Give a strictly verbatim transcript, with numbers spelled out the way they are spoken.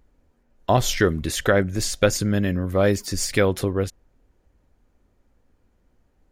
Ostrom described this specimen and revised his skeletal restoration.